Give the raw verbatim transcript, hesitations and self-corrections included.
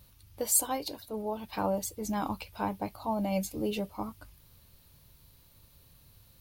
The site of the Water Palace is now occupied by Colonnades Leisure Park.